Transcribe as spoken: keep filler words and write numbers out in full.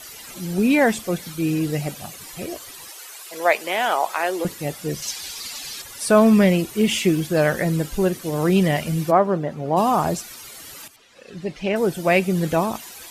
we are supposed to be the head, not the tail. And right now, I look at this, so many issues that are in the political arena, in government and laws, the tail is wagging the dog.